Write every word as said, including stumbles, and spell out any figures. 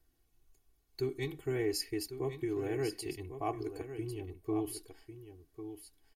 To increase his popularity in public opinion polls,